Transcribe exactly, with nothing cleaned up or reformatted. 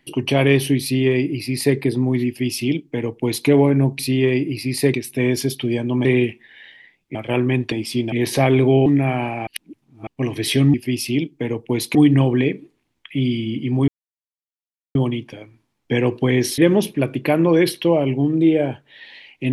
escuchar eso y sí, y sí sé que es muy difícil, pero pues qué bueno que sí, y sí sé que estés estudiando eh, realmente medicina. Es algo, una, una profesión difícil, pero pues muy noble y, y muy bonita. Pero pues iremos platicando de esto algún día.